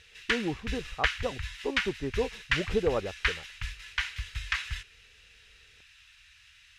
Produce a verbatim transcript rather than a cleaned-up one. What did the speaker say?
এই ওষুধের স্বাদটা অত্যন্ত তেতো, মুখে দেওয়া যাচ্ছে না।